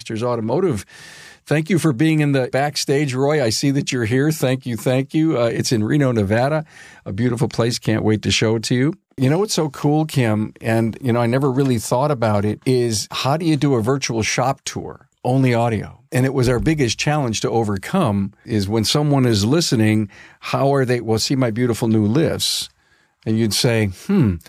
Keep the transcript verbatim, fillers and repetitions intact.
Masters Automotive. Thank you for being in the backstage, Roy. I see that you're here. Thank you. Thank you. Uh, it's in Reno, Nevada, a beautiful place. Can't wait to show it to you. You know what's so cool, Kim, and you know I never really thought about it, is how do you do a virtual shop tour? Only audio. And it was our biggest challenge to overcome is when someone is listening, how are they, well, see my beautiful new lifts. And you'd say, hmm,